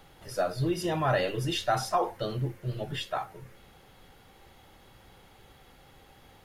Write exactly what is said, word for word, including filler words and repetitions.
azuis e amarelos está saltando um obstáculo.